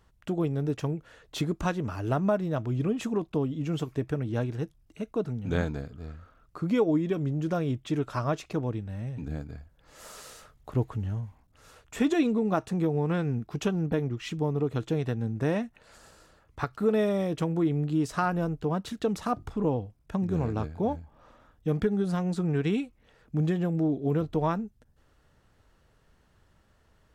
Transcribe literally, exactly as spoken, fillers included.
두고 있는데 정, 지급하지 말란 말이냐 뭐 이런 식으로 또 이준석 대표는 이야기를 했, 했거든요. 네네. 네. 그게 오히려 민주당의 입지를 강화시켜버리네. 네네. 그렇군요. 최저임금 같은 경우는 구천백육십 원으로 결정이 됐는데 박근혜 정부 임기 사 년 동안 칠 점 사 퍼센트 평균 네네. 올랐고 네. 연평균 상승률이 문재인 정부 오 년 동안